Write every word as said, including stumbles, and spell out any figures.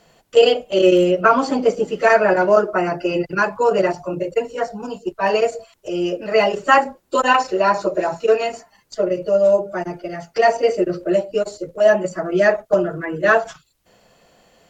que eh, vamos a intensificar la labor para que en el marco de las competencias municipales eh, realizar todas las operaciones, sobre todo para que las clases en los colegios se puedan desarrollar con normalidad